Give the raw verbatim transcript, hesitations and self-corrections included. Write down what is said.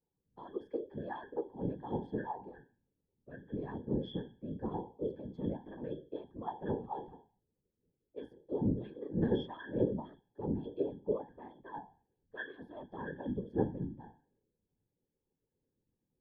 और उसके क्रियात्मक होने का अवसर आ गया, पर क्रियात्मक शक्ति का उसके चरित्र में एकमात्र भाव था। इस उद्विग्न दशा में वह कभी एक कोट पहनता, कभी उसे उतार कर दूसरा पहनता।